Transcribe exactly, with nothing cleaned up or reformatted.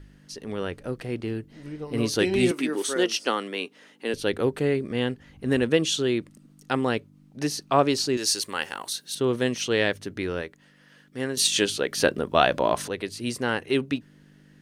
And we're like, okay, dude. And he's like, these people snitched on me. And it's like, okay, man. And then eventually, I'm like, this. Obviously, this is my house. So eventually, I have to be like, man, it's just like setting the vibe off. Like, it's he's not. It would be